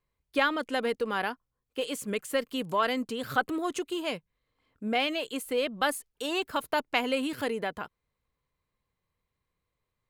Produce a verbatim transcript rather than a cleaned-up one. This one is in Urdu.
کیا مطلب ہے تمہارا کہ اس مکسر کی وارنٹی ختم ہو چکی ہے؟ میں نے اسے بس ایک ہفتہ پہلے ہی خریدا تھا!